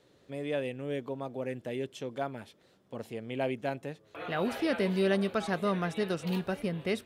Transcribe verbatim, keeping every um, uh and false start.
Media de nueve coma cuarenta y ocho camas por cien mil habitantes. La U C I atendió el año pasado a más de dos mil pacientes